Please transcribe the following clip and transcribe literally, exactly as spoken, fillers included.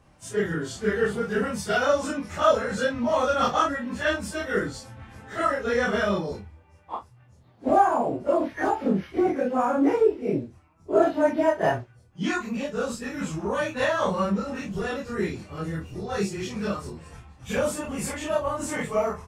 Stickers, stickers with different styles and colors and more than one hundred ten stickers. Currently available. Wow, those custom stickers are amazing. Where should I get them? You can get those stickers right now on Little Big Planet three on your PlayStation console. Just simply search it up on the search bar